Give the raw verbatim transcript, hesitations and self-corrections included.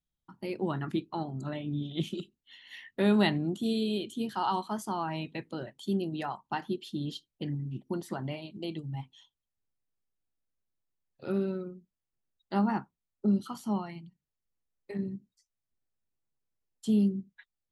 ไส้อั่วน้ำพริกอ่องอะไรอย่างงี้เออเหมือนที่ที่เขาเอาข้าวซอยไปเปิดที่นิวยอร์กปาที่พีชเป็นหุ้นส่วนได้ได้ดูไหมเออแล้วแบบเออข้าวซอยเออจริง